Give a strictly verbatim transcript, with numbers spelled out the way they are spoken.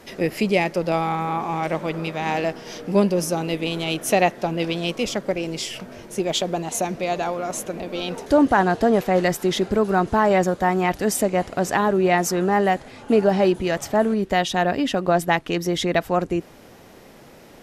Ő figyelt oda arra, hogy mivel gondozza a növényeit, szerette a növényeit, és akkor én is szívesebben eszem például azt a növényt. Tompán a tanyafejlesztési program pályázatán nyert összeget az árujelző mellett még a helyi piac felújítására és a gazdák képzésére fordít.